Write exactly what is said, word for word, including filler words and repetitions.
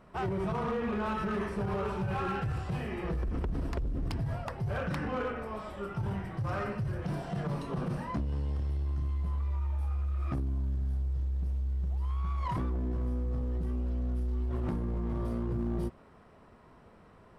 It was already not take so much money. Everybody wants to be right in the shoulder.